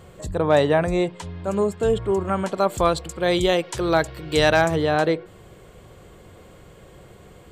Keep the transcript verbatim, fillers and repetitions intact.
करवाए जाएंगे। तो दोस्तों इस टूरनामेंट का फर्स्ट प्राइज़ है एक लख ग्यारह हज़ार एक